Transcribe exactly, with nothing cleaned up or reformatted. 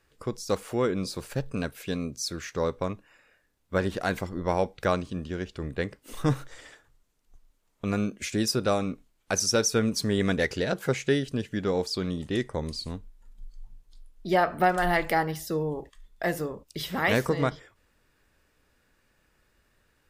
kurz davor, in so Fettnäpfchen zu stolpern, weil ich einfach überhaupt gar nicht in die Richtung denke. Und dann stehst du da und, also selbst wenn es mir jemand erklärt, verstehe ich nicht, wie du auf so eine Idee kommst, ne? Ja, weil man halt gar nicht so, also, ich weiß ja, guck nicht. Mal.